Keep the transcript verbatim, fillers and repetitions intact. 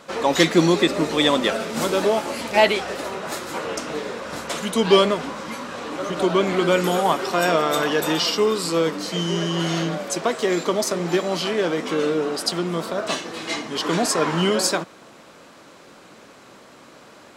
En quelques mots, qu'est-ce que vous pourriez en dire? Moi d'abord. Allez. Plutôt bonne. Plutôt bonne globalement. Après, il euh, y a des choses qui... C'est pas qu'elles commencent à me déranger avec euh, Steven Moffat, mais je commence à mieux servir.